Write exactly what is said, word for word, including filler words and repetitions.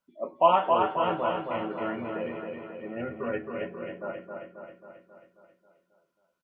A pot or a sunlight can during the day, and infrared can at night.